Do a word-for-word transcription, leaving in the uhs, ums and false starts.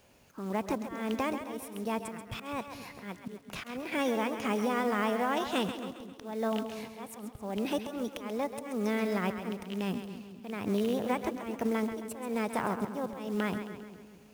ของรัฐบาลด้านใบสัญญาจากแพทย์อาจบีบคั้นให้ร้านขายยาหลายร้อยแห่งปิดตัวลงและส่งผลให้ต้องมีการเลิกจ้างงานหลายพันตำแหน่งขณะนี้รัฐบาลกำลังพิจารณาจะออกนโยบายใหม่